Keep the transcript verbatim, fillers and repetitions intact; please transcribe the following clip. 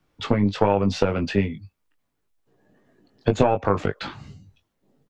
between twelve and seventeen. It's all perfect.